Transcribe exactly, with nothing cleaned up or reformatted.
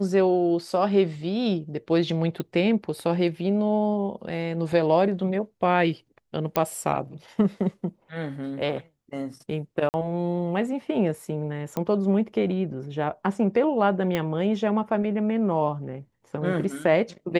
eu só revi, depois de muito tempo, só revi no, eh, no velório do meu pai, ano passado. Uhum. É. Penso. Então, mas enfim, assim, né? São todos muito queridos. Já, assim, pelo lado da minha mãe, já é uma família menor, né? São entre Uhum. sete, que